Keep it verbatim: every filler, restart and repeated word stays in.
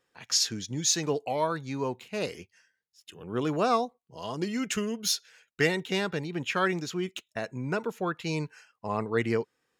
X, whose new single Are You Okay is doing really well on the YouTubes, Bandcamp, and even charting this week at number fourteen on radio.